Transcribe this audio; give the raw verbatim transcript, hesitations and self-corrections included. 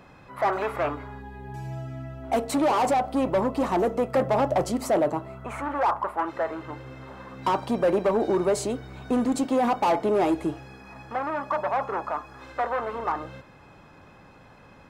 Family friend. Actually आज आपकी बहू की हालत देखकर बहुत अजीब सा लगा, इसीलिए आपको फोन कर रही हूँ। आपकी बड़ी बहू उर्वशी इंदु जी के यहाँ पार्टी में आई थी। मैंने उनको बहुत रोका पर वो नहीं मानी।